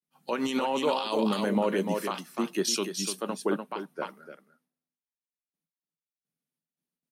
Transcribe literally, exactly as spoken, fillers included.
Ogni nodo ha una memoria di fatti che soddisfano quel pattern.